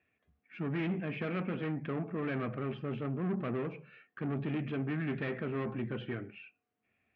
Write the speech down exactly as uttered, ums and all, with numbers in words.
Sovint això representa un problema per als desenvolupadors que n'utilitzen biblioteques o aplicacions.